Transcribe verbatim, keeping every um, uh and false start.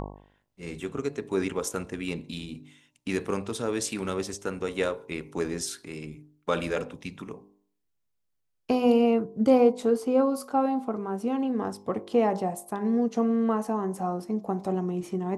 Eh, yo creo que te puede ir bastante bien y, y de pronto sabes si una vez estando allá eh, puedes eh, validar tu título. Eh, de hecho, sí he buscado información y más porque allá están mucho más avanzados en cuanto a la medicina